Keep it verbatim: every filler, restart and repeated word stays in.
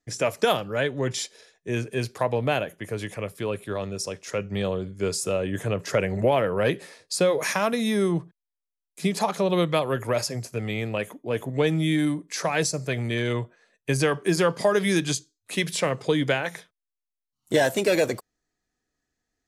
stuff done, right? Which is is problematic because you kind of feel like you're on this like treadmill or this uh, you're kind of treading water, right? So how do you? Can you talk a little bit about regressing to the mean? Like like when you try something new, is there is there a part of you that just keeps trying to pull you back? Yeah, I think I got the